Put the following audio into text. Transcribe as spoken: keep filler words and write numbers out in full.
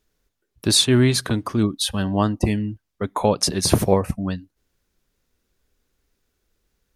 The series concludes when one team records its fourth win.